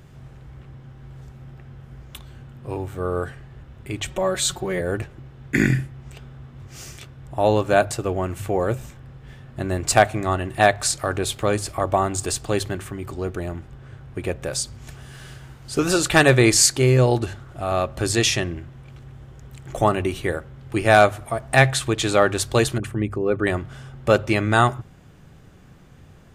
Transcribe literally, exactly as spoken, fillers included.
over h bar squared, all of that to the one-fourth, and then tacking on an x, our, displace, our bond's displacement from equilibrium, we get this. So this is kind of a scaled uh, position quantity here. We have our x, which is our displacement from equilibrium, but the amount